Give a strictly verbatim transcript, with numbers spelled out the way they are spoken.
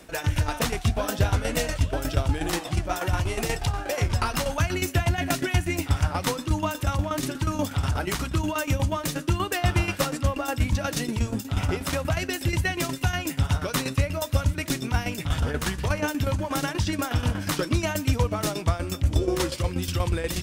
I tell you, keep on jamming it, keep on jamming it, keep on ranging it. Hey, I go wily style like a crazy. I go do what I want to do, and you could do what you want to do, baby, cause nobody judging you. If your vibe is this, then you're fine, cause it ain't no conflict with mine. Every boy and girl, woman and she man, join me and the whole barang band. Oh, strum the strum, let it